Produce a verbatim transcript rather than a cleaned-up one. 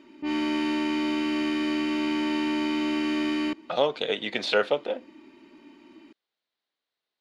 Okay, you can surf up there?